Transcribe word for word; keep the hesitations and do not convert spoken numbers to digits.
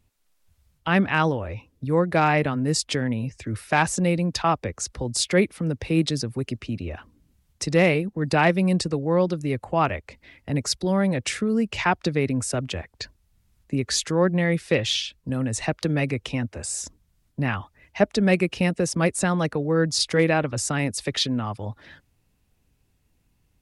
I'm Alloy, your guide on this journey through fascinating topics pulled straight from the pages of Wikipedia. Today, we're diving into the world of the aquatic and exploring a truly captivating subject, the extraordinary fish known as Heptamegacanthus. Now, Heptamegacanthus might sound like a word straight out of a science fiction novel,